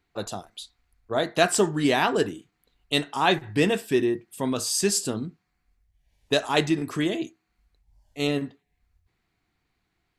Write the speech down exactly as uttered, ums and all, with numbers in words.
of times, right? That's a reality. And I've benefited from a system that I didn't create. And